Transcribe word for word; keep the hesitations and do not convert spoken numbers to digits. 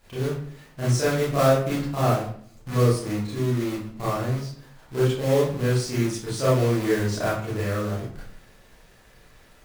and seventy-five feet high, mostly two-leaved pines, which hold their seeds for several years after they are ripe.